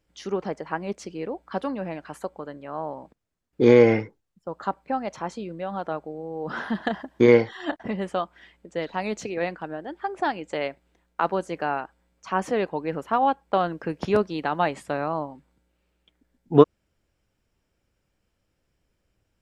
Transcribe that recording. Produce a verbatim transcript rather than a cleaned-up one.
주로 다 이제 당일치기로 가족 여행을 갔었거든요. 예, 그래서 가평에 잣이 유명하다고. 예, 그래서 이제 당일치기 여행 가면은 항상 이제 아버지가 잣을 거기서 사왔던 그 기억이 남아 있어요. 뭐,